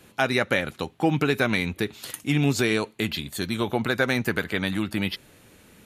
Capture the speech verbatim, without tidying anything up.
ha riaperto completamente il museo egizio. Dico completamente perché negli ultimi